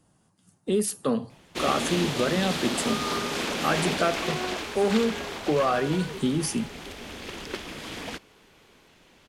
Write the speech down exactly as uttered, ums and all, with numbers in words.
ਇਸ ਤੋਂ ਕਾਫ਼ੀ ਵਰ੍ਹਿਆਂ ਪਿੱਛੋਂ ਅੱਜ ਤੱਕ ਉਹ ਕੁਆਰੀ ਹੀ ਸੀ।